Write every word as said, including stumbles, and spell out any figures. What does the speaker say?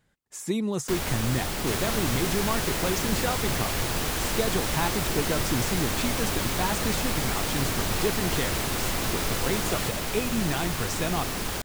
Seamlessly connect with every major marketplace and shopping cart. Schedule package pickups and see the cheapest and fastest shipping options from different carriers, with rates up to eighty-nine percent off.